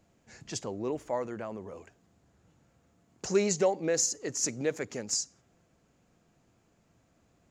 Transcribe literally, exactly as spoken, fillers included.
just a little farther down the road. Please don't miss its significance.